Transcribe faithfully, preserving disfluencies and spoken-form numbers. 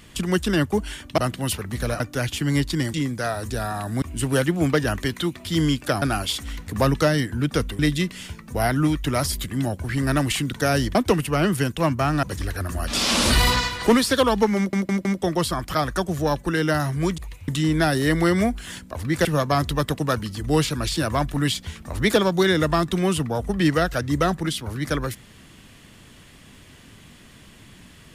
kirimo kineko bantu monsper bikala atachimenge kine inda ja zubu ya libumba ja petu kimika nash kibalukai lutatu leji walu tulasi tulimo kuhinga na mushindukai bantu mchiba M vingt-trois mbanga badila kana mwati kulu sekalo abo mu Congo Central kakuvuwa kulela mudi na yemwemu bafubika abantu batoko babiji bosha machine abampulushi bafubika babwelela abantu monzo bwa kubiba kadiba ampulushi bafubika